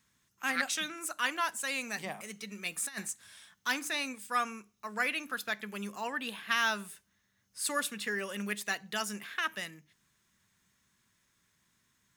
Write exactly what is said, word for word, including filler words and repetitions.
actions. I'm not saying that yeah. it didn't make sense. I'm saying from a writing perspective, when you already have source material in which that doesn't happen,